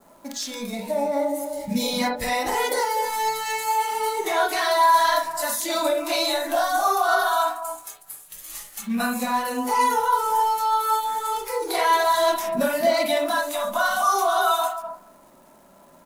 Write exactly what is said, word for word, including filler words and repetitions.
네 앞에 내려가 Just you and me alone 맘 가는 대로 그냥 널 내게 맡겨봐